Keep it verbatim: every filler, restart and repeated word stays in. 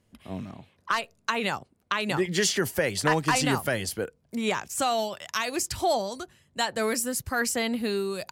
Oh, no. I, I know. I know. Just your face. No I, one can I see know. your face, but... Yeah, so I was told that there was this person who